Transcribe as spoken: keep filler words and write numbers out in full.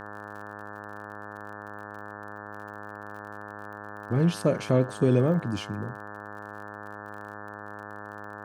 Ben hiç şarkı söylemem ki dışımda.